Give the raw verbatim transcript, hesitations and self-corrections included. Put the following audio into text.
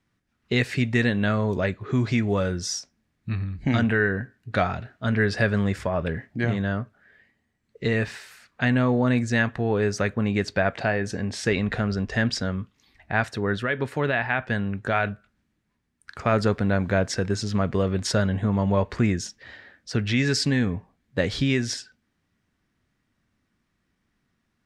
if he didn't know like who he was mm-hmm. under God, under his heavenly Father, yeah. you know? If I know one example is like when he gets baptized and Satan comes and tempts him afterwards, right before that happened, God, clouds opened up, God said, "This is my beloved Son in whom I'm well pleased." So Jesus knew that he is